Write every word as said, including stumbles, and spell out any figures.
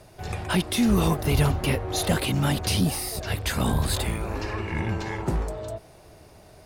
I do hope they don't get stuck in my teeth like trolls do.